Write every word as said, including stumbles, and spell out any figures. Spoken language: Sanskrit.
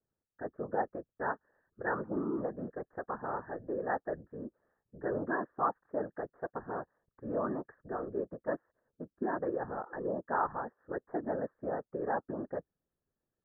कचुगा त्यक्ता ब्राह्मणी नदी कच्छपः हर्डेला तज्जी गंगा सॉफ्ट शेल कच्छपः ट्रियोनिक्स गंगेटिकस इत्यादयः अनेकाः स्वच्छजलस्य टेरापिन्